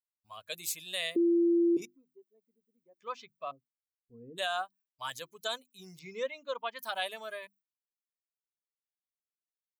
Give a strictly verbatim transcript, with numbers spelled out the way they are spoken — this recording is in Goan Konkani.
म्हाका दिशिल्लें एक विद्येंतलें कितें तरी घेतलो शिकपाक, पळयल्या म्हाज्या पुतान इंजिनियरिंग करपाचें थारायलें मरे.